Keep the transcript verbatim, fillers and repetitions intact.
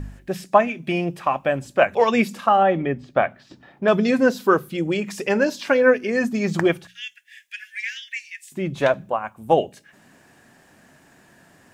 despite being top-end specs, or at least high mid-specs. Now, I've been using this for a few weeks, and this trainer is the Zwift Hub, but in reality, it's the Jet Black Volt.